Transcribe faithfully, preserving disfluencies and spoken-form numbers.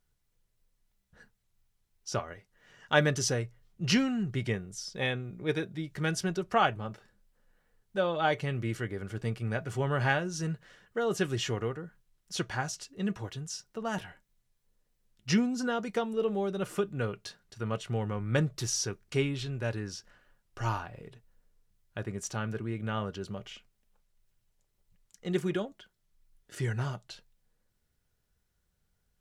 Sorry. I meant to say, June begins, and with it the commencement of Pride Month. Though I can be forgiven for thinking that the former has, in relatively short order, surpassed in importance the latter. June's now become little more than a footnote to the much more momentous occasion that is Pride. I think it's time that we acknowledge as much. And if we don't, fear not.